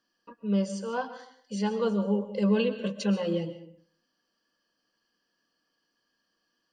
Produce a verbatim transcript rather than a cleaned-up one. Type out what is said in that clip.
mezzoa izango dugu Eboli pertsonaian.